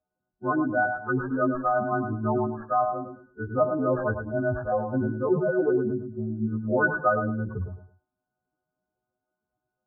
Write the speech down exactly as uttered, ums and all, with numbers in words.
Running back, racing down the sidelines with no one to stop him. There's nothing else like the N F L, and there's no better way to make the game even more exciting than football.